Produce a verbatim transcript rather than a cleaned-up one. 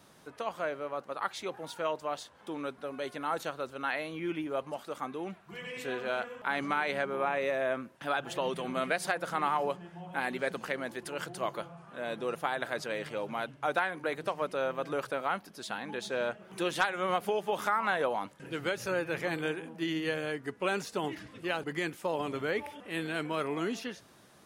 Er toch even wat, wat actie op ons veld was. Toen het er een beetje naar uitzag dat we na één juli wat mochten gaan doen. Dus uh, eind mei hebben wij, uh, hebben wij besloten om een wedstrijd te gaan houden. Uh, die werd op een gegeven moment weer teruggetrokken uh, door de veiligheidsregio. Maar uiteindelijk bleek er toch wat, uh, wat lucht en ruimte te zijn. Dus uh, toen zijn we maar vol voor gegaan, uh, Johan. De wedstrijdagenda die uh, gepland stond, ja, begint volgende week in uh, Morgen Lunches.